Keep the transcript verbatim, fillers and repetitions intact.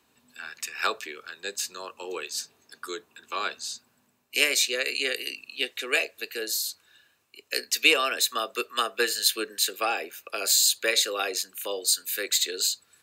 uh, to help you, and that's not always a good advice. Yes, you're, you're, you're correct, because uh, to be honest, my, my business wouldn't survive. I specialise in faults and fixtures.